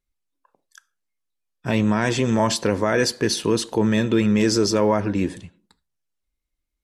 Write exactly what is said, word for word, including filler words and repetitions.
A imagem mostra várias pessoas comendo em mesas ao ar livre.